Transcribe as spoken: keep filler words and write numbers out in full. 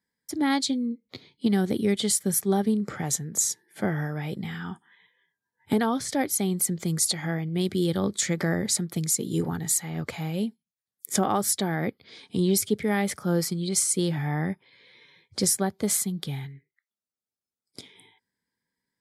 Let's imagine, you know, that you're just this loving presence for her right now. And I'll start saying some things to her, and maybe it'll trigger some things that you want to say, okay? So I'll start, and you just keep your eyes closed, and you just see her. Just let this sink in.